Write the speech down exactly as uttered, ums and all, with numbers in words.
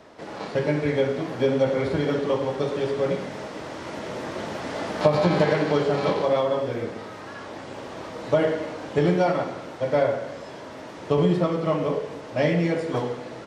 Secondary health అదేవిధంగా territory హెల్త్లో focus చేసుకొని first and second పొజిషన్లో రావడం జరిగింది. బట్ తెలంగాణ గత తొమ్మిది సంవత్సరంలో నైన్ ఇయర్స్లో